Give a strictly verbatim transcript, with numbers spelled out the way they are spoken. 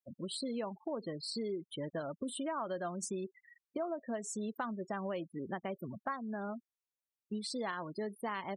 不适用，或者是觉得不需要的东西，丢了可惜，放着占位置，那该怎么办呢？于是啊，我就在 F